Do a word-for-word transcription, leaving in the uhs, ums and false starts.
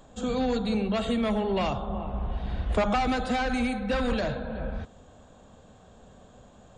سعود رحمه الله، فقامت هذه الدولة